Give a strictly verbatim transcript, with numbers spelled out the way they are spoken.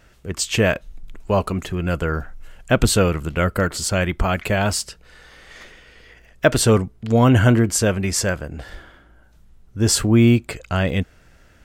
It's Chet. Welcome to another episode of the Dark Art Society podcast. Episode one hundred seventy-seven. This week, I